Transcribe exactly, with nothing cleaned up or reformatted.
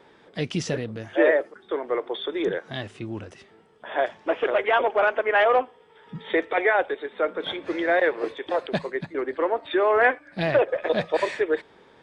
E chi sarebbe? Eh, questo non ve lo posso dire. Eh, figurati. Eh, Ma se paghiamo quarantamila euro? Se pagate sessantacinquemila euro e si fate un pochettino di promozione, eh. forse questo